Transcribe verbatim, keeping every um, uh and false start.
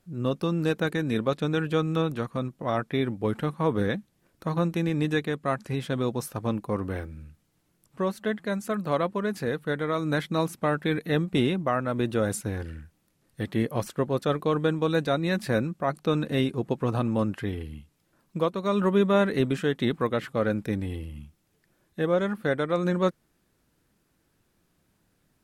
নতুন নেতাকে নির্বাচনের জন্য যখন পার্টির বৈঠক হবে তখন তিনি নিজেকে প্রার্থী হিসেবে উপস্থাপন করবেন। প্রোস্টেট ক্যান্সার ধরা পড়েছে ফেডারাল ন্যাশনালস পার্টির এমপি বার্নাবি জয়েসের। এটি অস্ত্রোপচার করবেন বলে জানিয়েছেন প্রাক্তন এই উপপ্রধানমন্ত্রী। গতকাল রবিবার এই বিষয়টি প্রকাশ করেন তিনি। এবারের ফেডারাল নির্বাচন